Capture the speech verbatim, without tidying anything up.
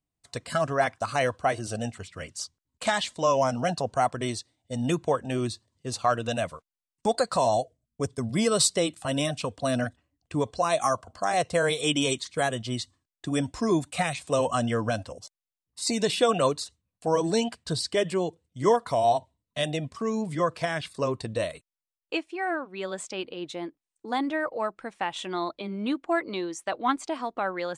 to counteract the higher prices and interest rates. Cash flow on rental properties in Newport News is harder than ever. Book a call with the Real Estate Financial Planner to apply our proprietary eighty-eight strategies to improve cash flow on your rentals. See the show notes for a link to schedule your call and improve your cash flow today. If you're a real estate agent, lender, or professional in Newport News that wants to help our real estate